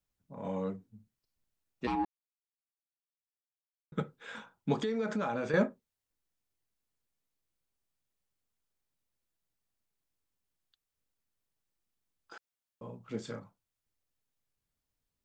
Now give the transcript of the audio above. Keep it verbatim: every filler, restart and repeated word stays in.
어, 예. 뭐 게임 같은 거 안 하세요? 어, 그렇죠.